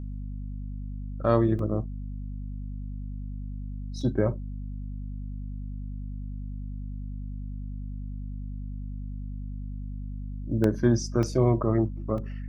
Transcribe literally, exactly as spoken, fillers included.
Ah oui, voilà. Super. Bah, félicitations encore une fois.